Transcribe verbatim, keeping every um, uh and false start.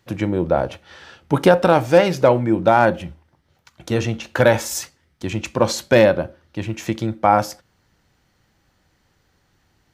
de humildade. Porque é através da humildade que a gente cresce, que a gente prospera, que a gente fica em paz.